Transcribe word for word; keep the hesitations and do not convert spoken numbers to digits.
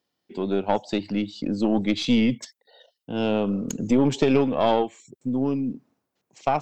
oder hauptsächlich so geschieht. Ähm, die Umstellung auf nun fast